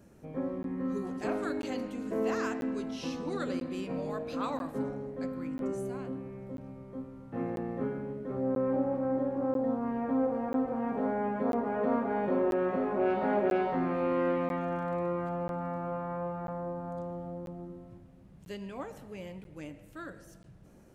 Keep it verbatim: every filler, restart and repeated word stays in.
Whoever can do that would surely be more powerful, agreed the sun. The north wind went first.